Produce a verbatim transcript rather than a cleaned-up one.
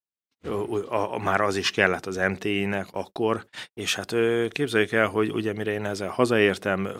A, a, már az is kellett az em té i-nek akkor, és hát képzeljük el, hogy ugye mire én ezzel hazaértem,